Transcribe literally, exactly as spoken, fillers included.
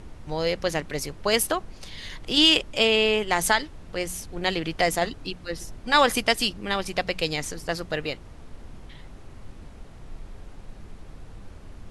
acomode pues al presupuesto. Y eh, la sal, pues una librita de sal y pues una bolsita así, una bolsita pequeña, eso está súper bien.